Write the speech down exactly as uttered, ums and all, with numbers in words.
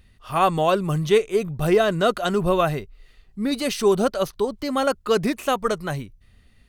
हा मॉल म्हणजे एक भयानक अनुभव आहे. मी जे शोधत असतो ते मला कधीच सापडत नाही.